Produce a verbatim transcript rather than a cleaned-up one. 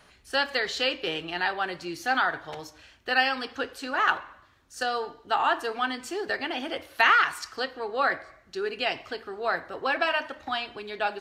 So if they're shaping and I want to do sun articles, then I only put two out. So the odds are one and two. They're going to hit it fast. Click reward. Do it again. Click reward. But what about at the point when your dog is